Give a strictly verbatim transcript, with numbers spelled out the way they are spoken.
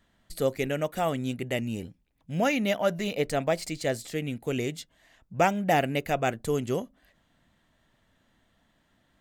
kendo nokawo nying Daniel. Moi ne odhi e Tambach Teachers Training College bang' dar ne Kabartonjo